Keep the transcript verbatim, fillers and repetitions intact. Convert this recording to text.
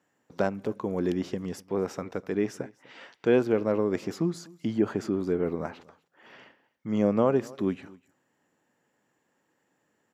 Tanto como le dije a mi esposa Santa Teresa, tú eres Bernardo de Jesús y yo Jesús de Bernardo. Mi honor es tuyo.